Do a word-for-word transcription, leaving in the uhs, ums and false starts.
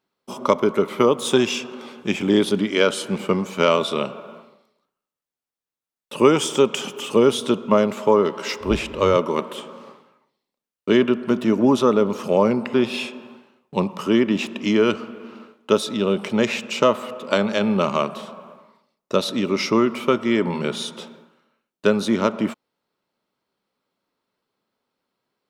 Kapitel vierzig, ich lese die ersten fünf Verse. Tröstet, tröstet mein Volk, spricht euer Gott. Redet mit Jerusalem freundlich und predigt ihr, dass ihre Knechtschaft ein Ende hat, dass ihre Schuld vergeben ist, denn sie hat die